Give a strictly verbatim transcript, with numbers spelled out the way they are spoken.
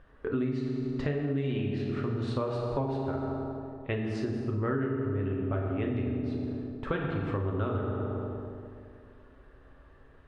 at least ten leagues from the Posta, and since the murder committed by the Indians, twenty from another.